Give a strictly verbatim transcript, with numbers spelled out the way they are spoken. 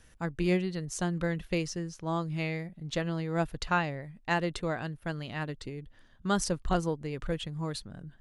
Our bearded and sunburned faces, long hair, and generally rough attire, added to our unfriendly attitude, must have puzzled the approaching horsemen.